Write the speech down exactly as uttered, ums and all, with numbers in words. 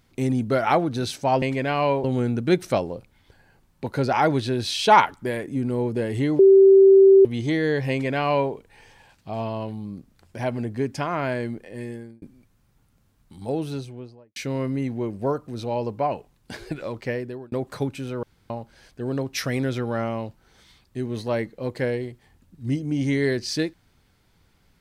any better. I would just follow hanging out with the big fella because I was just shocked that, you know, that here we be here hanging out, um, having a good time. And Moses was like showing me what work was all about. Okay. There were no coaches around. There were no trainers around. It was like, okay, meet me here at six.